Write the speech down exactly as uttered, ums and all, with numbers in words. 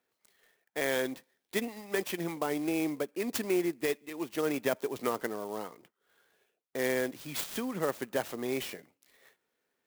and didn't mention him by name, but intimated that it was Johnny Depp that was knocking her around. And he sued her for defamation.